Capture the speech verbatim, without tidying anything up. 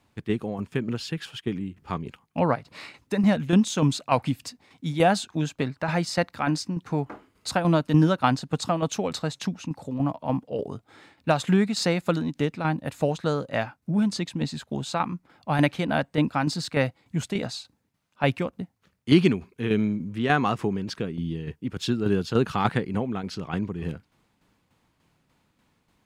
kan dække over en fem eller seks forskellige parametre. Alright. Den her lønsumsafgift, i jeres udspil, der har I sat grænsen på tre hundrede, den nedre grænse på tre hundrede og tooghalvtreds tusind kroner om året. Lars Løkke sagde forleden i Deadline, at forslaget er uhensigtsmæssigt skruet sammen, og han erkender, at den grænse skal justeres. Har I gjort det? Ikke nu. Øhm, vi er meget få mennesker i, øh, i partiet, og det har taget Kraka enormt lang tid at regne på det her.